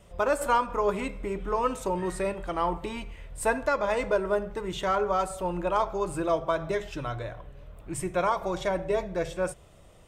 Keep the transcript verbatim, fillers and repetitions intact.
परसराम पुरोहित, पीपलोन, सोनू सेन कनावटी, संताभाई बलवंत विशाल वास सोनगरा को जिला उपाध्यक्ष चुना गया। इसी तरह कोषाध्यक्ष दशरथ